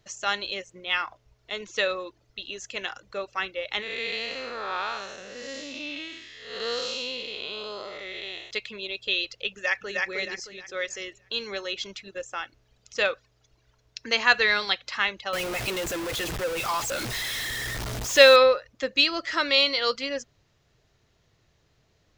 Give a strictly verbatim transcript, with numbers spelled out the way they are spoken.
the sun is now. And so bees can go find it and to communicate exactly, exactly where this food source is in relation to the sun. So they have their own like time-telling mechanism, which is really awesome. So the bee will come in, it'll do this